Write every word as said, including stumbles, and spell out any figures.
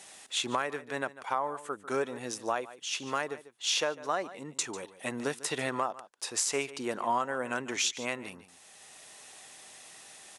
She might have been a power for good in his life. She might have shed light into it and lifted him up to safety and honor and understanding.